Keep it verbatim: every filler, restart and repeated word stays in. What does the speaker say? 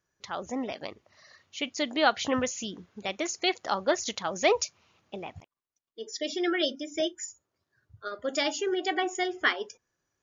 two thousand eleven. So it should be option number C, that is fifth August two thousand eleven. Next question number eighty-six. Uh, potassium metabisulfite